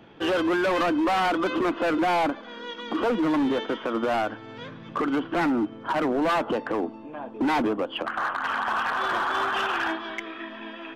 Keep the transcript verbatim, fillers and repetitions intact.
قول له ڕەگبار بچمە سەردار قسەی دڵم دێتە سەردار کوردستان هەر وڵاتێکە و نابێ بەچەو